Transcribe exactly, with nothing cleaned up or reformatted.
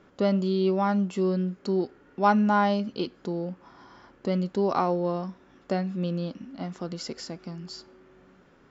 twenty one June two one nine eight two, twenty two hour ten minute and forty six Seconds.